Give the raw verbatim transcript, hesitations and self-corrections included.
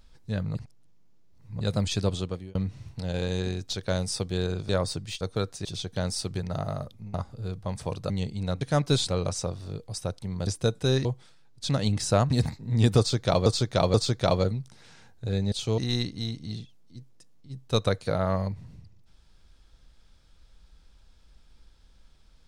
Nie wiem, no. Ja tam się dobrze bawiłem, czekając sobie, ja osobiście akurat czekając sobie na, na Bamforda nie, i na... Czekałem też Dallasa w ostatnim meczu. Niestety, czy na Inksa, nie, nie doczekałem, doczekałem, doczekałem, nie czułem i, i, i, i, i to taka...